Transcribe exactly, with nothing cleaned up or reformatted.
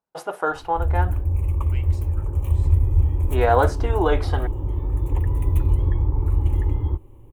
What's the first one again? Lakes and rivers. Yeah, let's do lakes and rivers.